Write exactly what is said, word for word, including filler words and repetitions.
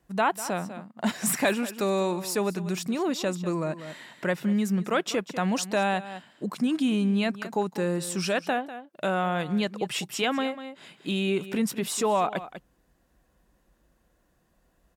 вдаться, скажу, что все вот это душнилово сейчас было про феминизм и прочее, потому что у книги нет какого-то сюжета, нет общей темы, и, в принципе, все...